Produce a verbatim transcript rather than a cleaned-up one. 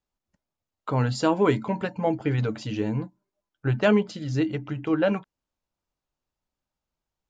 Quand le cerveau est complètement privé d'oxygène, le terme utilisé est plutôt l'anoxygénation.